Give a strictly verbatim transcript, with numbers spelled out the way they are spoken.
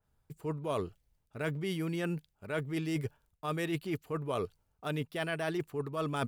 football, rugby union, rugby league, अमेरिकी football अनि क्यानाडाली फुटबलमा